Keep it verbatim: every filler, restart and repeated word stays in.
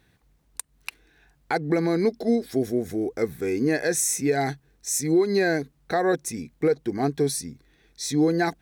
Agblemenuku vovovo eve nye esia siwo nye karɔti kple tomatosi siwo nya